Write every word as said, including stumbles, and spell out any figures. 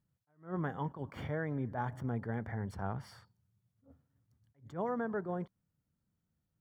I remember my uncle carrying me back to my grandparents' house. I don't remember going to